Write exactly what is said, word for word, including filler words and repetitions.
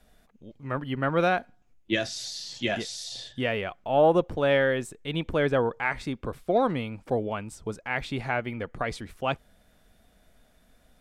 Remember, you remember that? Yes, yes. Yeah, yeah, yeah. All the players, any players that were actually performing for once was actually having their price reflect.